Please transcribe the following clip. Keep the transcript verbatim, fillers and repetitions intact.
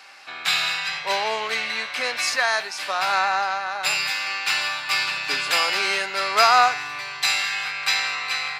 only you can satisfy. There's honey in the rock,